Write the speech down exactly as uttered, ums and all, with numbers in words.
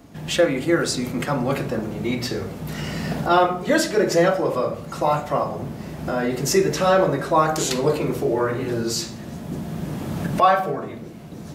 show you here so you can come look at them when you need to. Um, here's a good example of a clock problem. Uh, you can see the time on the clock that we're looking for is five forty.